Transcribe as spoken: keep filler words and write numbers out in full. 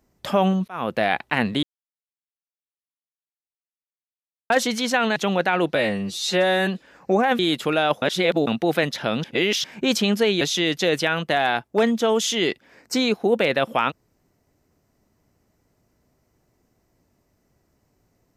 通报的案例。而实际上呢，中国大陆本身武汉除了事业部部分城市，疫情最严是浙江的温州市，继湖北的黄